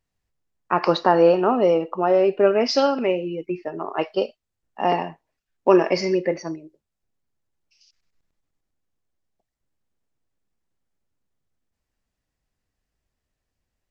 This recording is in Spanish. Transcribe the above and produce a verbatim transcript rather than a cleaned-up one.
a costa de, ¿no? De cómo hay progreso, me idiotizo, ¿no? Hay que, eh, bueno, ese es mi pensamiento.